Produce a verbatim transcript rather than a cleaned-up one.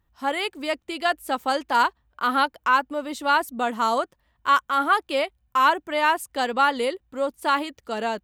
हरेक व्यक्तिगत सफलता अहाँक आत्मविश्वास बढ़ाओत आ अहाँकेँ आर प्रयास करबा लेल प्रोत्साहित करत।